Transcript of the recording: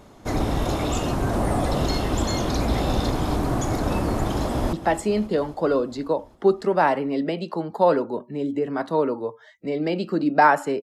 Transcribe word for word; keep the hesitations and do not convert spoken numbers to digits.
Il paziente oncologico può trovare nel medico oncologo, nel dermatologo, nel medico di base